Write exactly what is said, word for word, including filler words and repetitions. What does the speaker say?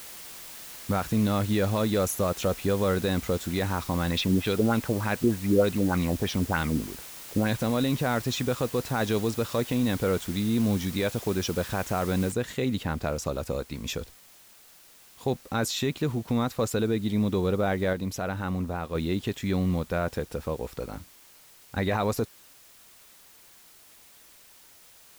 وقتی ناحیه‌ها یا ساتراپیا وارد امپراتوری هخامنشی می‌شدند تا حد زیادی امنیتشون تامین بود. و احتمال اینکه ارتشی بخواد با تجاوز به خاک این امپراتوری موجودیت خودش رو به خطر بندازه خیلی کمتر از حالت عادی میشد. خب از شکل حکومت فاصله بگیریم و دوباره برگردیم سر همون وقایعی که توی اون مدت اتفاق افتادن. اگه حواست